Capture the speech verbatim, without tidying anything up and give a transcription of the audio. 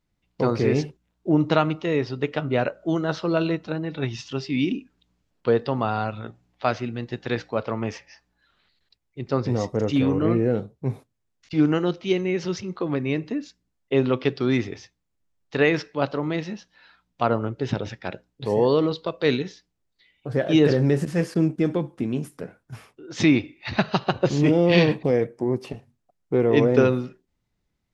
Ok. Entonces, un trámite de esos de cambiar una sola letra en el registro civil puede tomar fácilmente tres, cuatro meses. No, Entonces, pero si qué uno, aburrido. si uno no tiene esos inconvenientes, es lo que tú dices, tres, cuatro meses para uno empezar a sacar O sea, todos los papeles o y sea, tres después, meses es un tiempo optimista. sí, sí. No, pucha. Pero bueno. Entonces,